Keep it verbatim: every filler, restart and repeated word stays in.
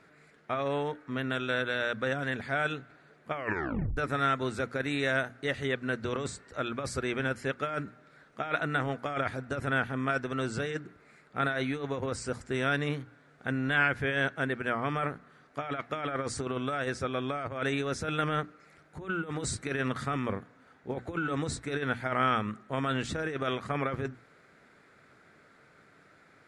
أو من بيان الحال. قال حدثنا أبو زكريا يحيى بن درست البصري بن الثقات قال أنه قال حدثنا حماد بن زيد عن أيوب هو السختياني النافع عن ابن عمر قال قال رسول الله صلى الله عليه وسلم كل مسكر خمر وكل مسكر حرام ومن شرب الخمر في